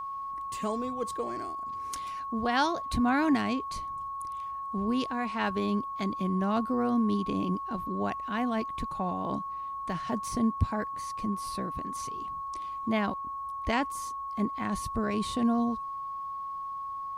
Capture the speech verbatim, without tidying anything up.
Tell me what's going on. Well, tomorrow night, we are having an inaugural meeting of what I like to call the Hudson Parks Conservancy. Now, that's an aspirational